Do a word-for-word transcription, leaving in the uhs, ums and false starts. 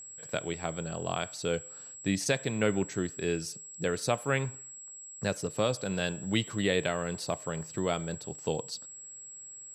that we have in our life. So the second noble truth is there is suffering. That's the first. And then we create our own suffering through our mental thoughts.